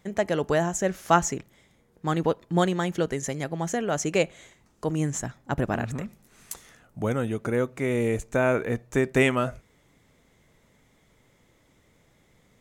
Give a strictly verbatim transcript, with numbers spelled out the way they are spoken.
que lo puedas hacer fácil. Money, Money Mindflow te enseña cómo hacerlo, así que comienza a prepararte. Uh-huh. Bueno, yo creo que esta, este tema